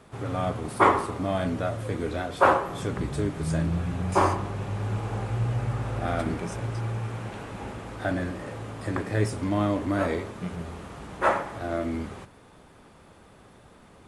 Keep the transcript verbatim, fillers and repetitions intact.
reliable source of mine, that figure actually should be two percent. Um, two percent. And in, in the case of mild May, mm-hmm. um,